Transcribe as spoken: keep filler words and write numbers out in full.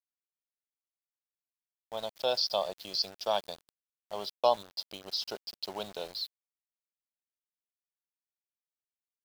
When I first started using Dragon, I was bummed to be restricted to Windows.